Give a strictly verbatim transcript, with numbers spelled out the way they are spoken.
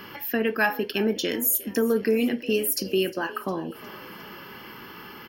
photographic images, the lagoon appears to be a black hole.